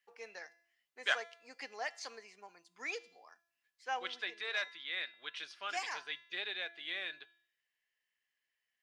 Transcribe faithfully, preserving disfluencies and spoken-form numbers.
in there. And it's yeah. like, you can let some of these moments breathe more. So which they did at the end, which is funny yeah. because they did it at the end